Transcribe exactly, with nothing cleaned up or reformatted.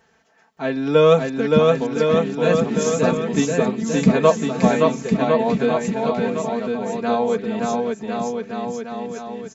I love, I love, love, love, something, something cannot be, cannot, cannot order, cannot order nowadays, nowadays, nowadays, nowadays.